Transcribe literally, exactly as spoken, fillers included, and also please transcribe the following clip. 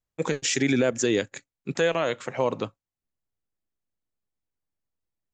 ممكن اشتري لي لاب زيك. انت ايه رايك في الحوار ده؟